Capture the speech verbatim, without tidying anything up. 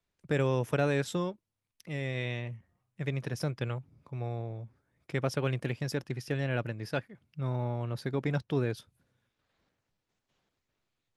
Pero fuera de eso, eh, es bien interesante, ¿no? Como qué pasa con la inteligencia artificial en el aprendizaje. No, no sé qué opinas tú de eso.